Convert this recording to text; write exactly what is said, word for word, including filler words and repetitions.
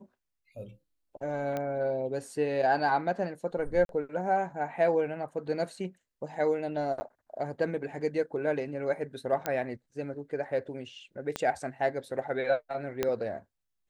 حلو. آه بس انا عامه الفتره الجايه كلها هحاول ان انا افضي نفسي، واحاول ان انا اهتم بالحاجات دي كلها، لان الواحد بصراحه يعني زي ما تقول كده حياته مش ما بقتش احسن حاجه بصراحه بعيد عن الرياضه يعني.